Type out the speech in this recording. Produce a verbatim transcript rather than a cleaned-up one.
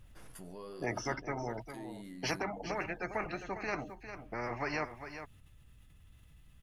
pour euh, Exactement. et J'étais, je, moi, je- j'étais fan de Sofiane. Euh, Vaya-